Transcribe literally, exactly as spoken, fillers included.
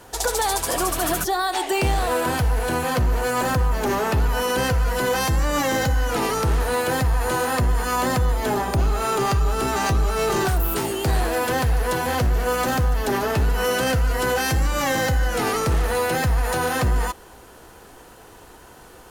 मैं तेरू पहचान दिया